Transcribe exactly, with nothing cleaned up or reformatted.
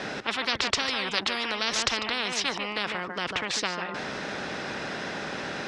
I forgot to tell you that during the last ten days, he has never left her side.